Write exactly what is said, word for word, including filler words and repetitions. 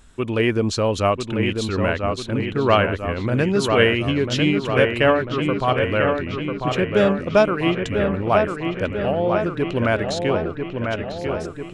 would lay themselves out to meet Sir Magnus and to ride with him, and in this way he achieved that character for popularity which had been a better aid to him in life than all the diplomatic skill.